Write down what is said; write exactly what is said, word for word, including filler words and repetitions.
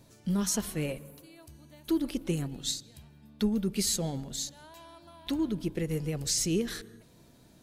Nossa fé, tudo que temos, tudo que somos, tudo que pretendemos ser,